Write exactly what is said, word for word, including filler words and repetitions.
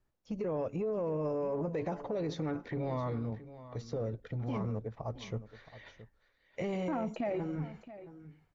Ti dirò, io, vabbè, calcola che sono al primo anno, questo è il primo Sì. anno che faccio. E, Ah, ok. ehm,